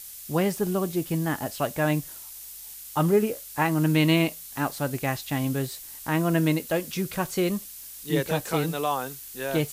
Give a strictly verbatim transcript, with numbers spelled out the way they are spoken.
Where's the logic in that? It's like going, I'm really, hang on a minute, outside the gas chambers, hang on a minute, don't you cut in. You yeah, cut don't cut in. in the line. Yeah. Get